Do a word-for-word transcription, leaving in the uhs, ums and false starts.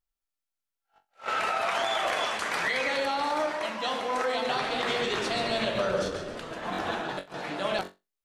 Here they are, and don't worry, I'm not going to give you the ten minute version. You don't have